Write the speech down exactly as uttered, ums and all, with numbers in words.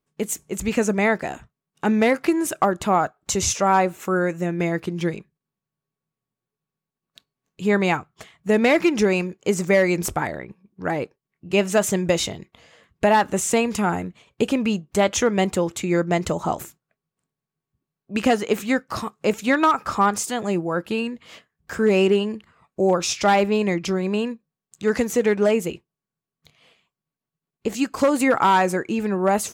It's it's because America. Americans are taught to strive for the American dream. Hear me out. The American dream is very inspiring, right? Gives us ambition. But at the same time, it can be detrimental to your mental health. Because if you're if you're not constantly working, creating, or striving or dreaming, you're considered lazy. If you close your eyes or even rest